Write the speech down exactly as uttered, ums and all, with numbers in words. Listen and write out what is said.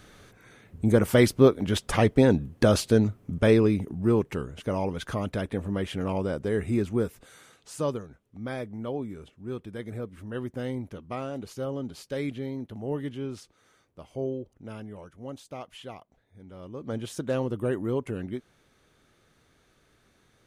You can go to Facebook and just type in Dustin Bailey Realtor. It's got all of his contact information and all that there. He is with Southern Magnolias Realty. They can help you from everything to buying, to selling, to staging, to mortgages, the whole nine yards. One-stop shop. And uh, look, man, just sit down with a great realtor and get